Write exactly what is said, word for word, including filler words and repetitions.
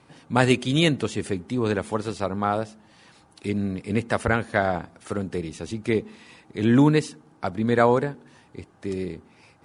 más de quinientos efectivos de las Fuerzas Armadas en, en esta franja fronteriza. Así que el lunes, a primera hora, este,